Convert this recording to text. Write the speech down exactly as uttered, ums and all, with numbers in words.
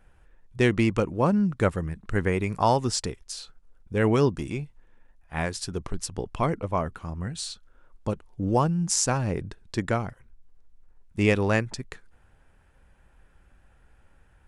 There be but one government pervading all the states. There will be, as to the principal part of our commerce, but one side to guard, the Atlantic